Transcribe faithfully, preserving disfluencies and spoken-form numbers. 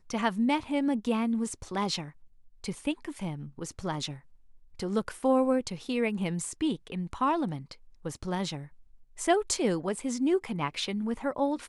To have met him again was pleasure. To think of him was pleasure. To look forward to hearing him speak in Parliament was pleasure. So too was his new connection with her old